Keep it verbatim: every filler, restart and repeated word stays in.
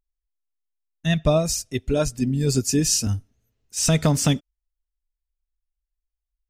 Impasse et Place des Myosotis, cinquante-cinq